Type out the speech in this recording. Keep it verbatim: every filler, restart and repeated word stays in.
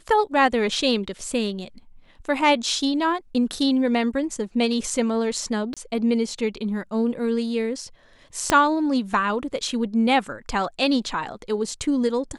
felt rather ashamed of saying it, for had she not, in keen remembrance of many similar snubs administered in her own early years, solemnly vowed that she would never tell any child it was too little to